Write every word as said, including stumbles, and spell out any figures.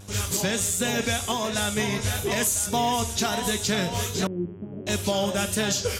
فزه به عالمی اثبات کرده که عبادتش